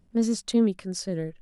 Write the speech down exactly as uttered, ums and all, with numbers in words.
Missus Toomey considered.